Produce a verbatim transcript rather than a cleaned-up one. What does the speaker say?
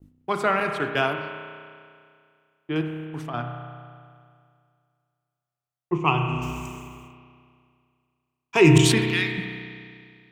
What's our answer, guys? Good? We're fine. We're fine. Hey, did you see the game?